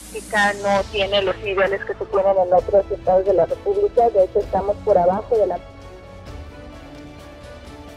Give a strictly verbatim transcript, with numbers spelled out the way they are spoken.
no tiene los niveles que se tienen en otros estados de la República. De hecho, estamos por abajo de la